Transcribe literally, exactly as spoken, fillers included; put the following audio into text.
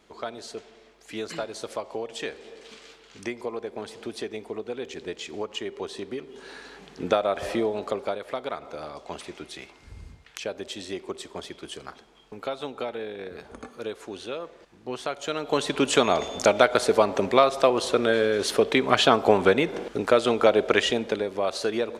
Iohannis să fie în stare să facă orice, dincolo de Constituție, dincolo de lege. Deci orice e posibil, dar ar fi o încălcare flagrantă a Constituției și a deciziei Curții Constituționale. În cazul în care refuză, o să acționăm constituțional, dar dacă se va întâmpla asta, o să ne sfătuim, așa am convenit, în cazul în care președintele va sări iar